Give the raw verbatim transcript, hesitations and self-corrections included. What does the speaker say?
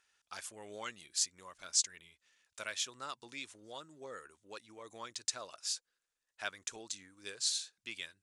I forewarn you, Signor Pastrini, that I shall not believe one word of what you are going to tell us. Having told you this, begin.